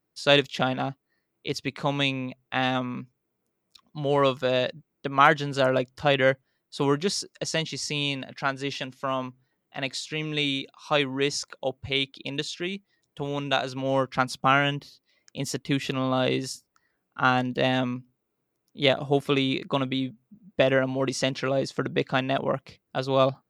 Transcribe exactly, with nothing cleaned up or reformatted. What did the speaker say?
side of China, it's becoming um more of a, the margins are like tighter. So we're just essentially seeing a transition from an extremely high risk, opaque industry to one that is more transparent, institutionalized, and um, yeah, hopefully going to be better and more decentralized for the Bitcoin network as well.